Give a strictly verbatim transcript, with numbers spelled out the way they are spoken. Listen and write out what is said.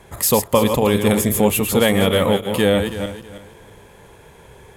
soppa vid torget i Helsingfors och så regnade och eh,